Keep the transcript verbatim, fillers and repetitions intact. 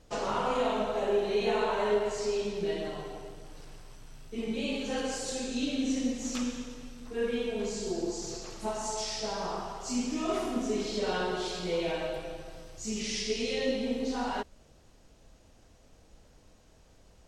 Samaria und Galiläa all zehn Männer. Im Gegensatz zu ihnen sind sie bewegungslos, fast starr. Sie dürfen sich ja nicht nähern. Sie stehen hinter